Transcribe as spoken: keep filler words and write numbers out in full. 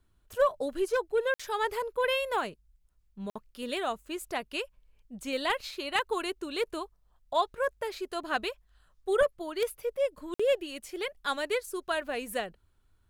মাত্র অভিযোগগুলোর সমাধান করেই নয়, মক্কেলের অফিসটাকে জেলার সেরা করে তুলে তো অপ্রত্যাশিতভাবে পুরো পরিস্থিতিই ঘুরিয়ে দিয়েছিলেন আমাদের সুপারভাইজার!